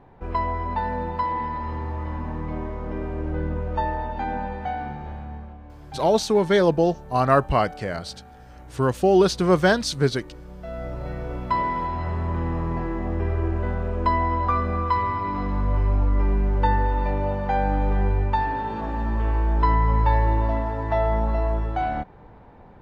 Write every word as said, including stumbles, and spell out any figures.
It's also available on our podcast. For a full list of events, visit